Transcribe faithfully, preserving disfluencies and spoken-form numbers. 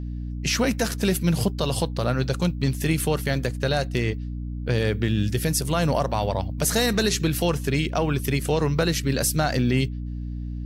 شوي تختلف من خطة لخطة، لأنه إذا كنت من ثري فور في عندك ثلاثة بالديفنسيف لاين وأربعة وراهم. بس خلينا نبلش بالفور ثري أو الثري فور ونبلش بالأسماء اللي